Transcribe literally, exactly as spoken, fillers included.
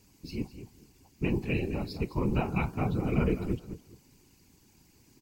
Sì, mentre la seconda a causa della reclusione.